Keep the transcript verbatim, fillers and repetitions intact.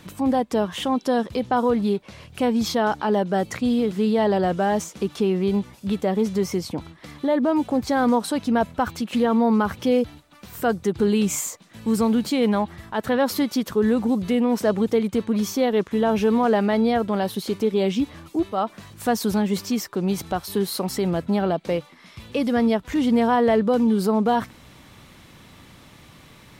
fondateur, chanteur et parolier, Kavisha à la batterie, Rial à la basse et Kevin, guitariste de session. L'album contient un morceau qui m'a particulièrement marqué, Fuck the Police. Vous en doutiez, non ? À travers ce titre, le groupe dénonce la brutalité policière et plus largement la manière dont la société réagit, ou pas, face aux injustices commises par ceux censés maintenir la paix. Et de manière plus générale, l'album nous embarque